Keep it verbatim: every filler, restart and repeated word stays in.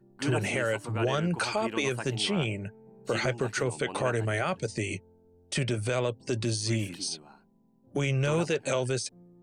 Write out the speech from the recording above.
to inherit one copy of the gene for hypertrophic cardiomyopathy to develop the disease. We know that Elvis